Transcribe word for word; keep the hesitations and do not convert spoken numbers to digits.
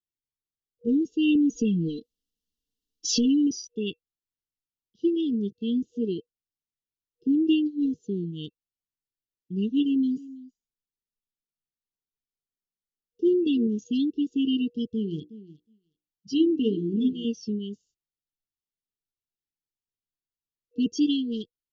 音声無線を使用して避難に関する訓練放送が流れます。訓練に参加される方は準備をお願いします。こちらは